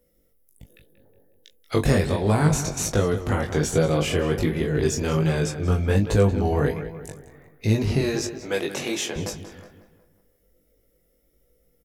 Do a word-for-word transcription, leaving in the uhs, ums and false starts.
Okay, the last Stoic practice that I'll share with you here is known as memento mori. In his meditations,